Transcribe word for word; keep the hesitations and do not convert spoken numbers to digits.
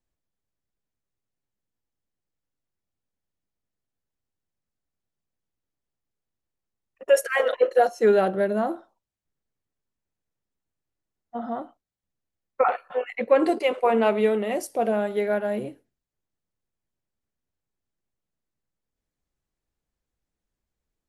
Esto está en otra ciudad, ¿verdad? Ajá. ¿Y cuánto tiempo en avión es para llegar ahí?